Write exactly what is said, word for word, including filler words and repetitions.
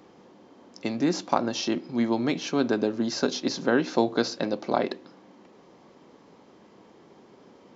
In this partnership, we will make sure that the research is very focused and applied.